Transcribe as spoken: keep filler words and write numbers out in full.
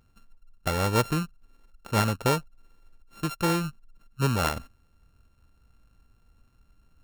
biography, chronicle, history, memoir.